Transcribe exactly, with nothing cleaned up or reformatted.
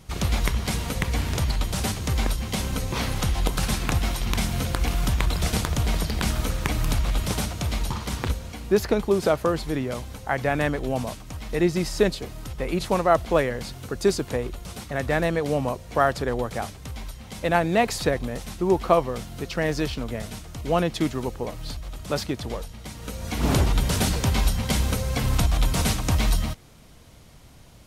This concludes our first video, our dynamic warm-up. It is essential that each one of our players participate in a dynamic warm-up prior to their workout. In our next segment, we will cover the transitional game, one and two dribble pull-ups. Let's get to work.